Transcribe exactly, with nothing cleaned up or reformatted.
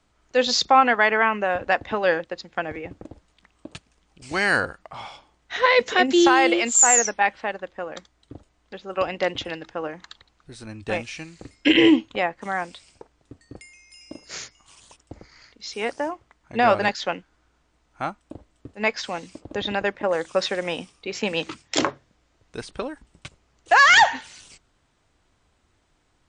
There's a spawner right around the that pillar that's in front of you. Where? Oh. Hi, puppies! Inside, inside of the backside of the pillar. There's a little indentation in the pillar. There's an indentation? Yeah, come around. Do you see it, though? I no, the it. next one. Huh? The next one. There's another pillar closer to me. Do you see me? This pillar? Ah!